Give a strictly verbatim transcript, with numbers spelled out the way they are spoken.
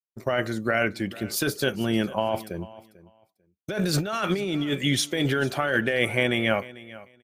practice gratitude consistently and often. That does not mean you, you spend your entire day handing out